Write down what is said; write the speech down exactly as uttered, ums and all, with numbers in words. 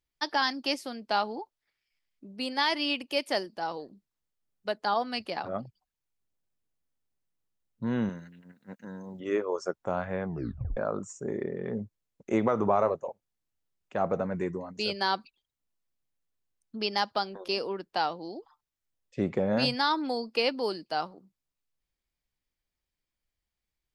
बिना कान के सुनता हूँ, बिना रीढ़ के चलता हूँ। बताओ मैं क्या हूँ। अच्छा। हम्म हम्म, ये हो सकता है मेरे ख्याल से। एक बार दोबारा बताओ, क्या पता मैं दे दूं आंसर। बिना बिना पंख के हम्म। उड़ता हूँ, ठीक है। बिना मुंह के बोलता हूँ।